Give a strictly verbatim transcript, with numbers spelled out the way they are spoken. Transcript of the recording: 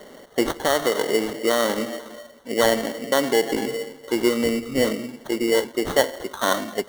His father is young, young, young baby, presuming him to be a Decepticon.